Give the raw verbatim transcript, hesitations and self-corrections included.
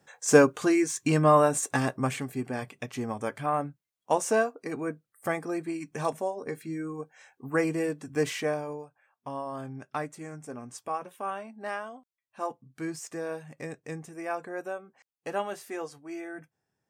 So please email us at mushroomfeedback at gmail dot com. Also, it would frankly be helpful if you rated the show on iTunes and on Spotify now. Help boost uh, in- into the algorithm. It almost feels weird